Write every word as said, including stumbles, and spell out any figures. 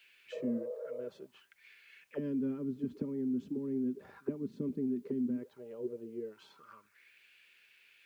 shoot a message. And uh, I was just telling him this morning that that was something that came back to me over the years. Um,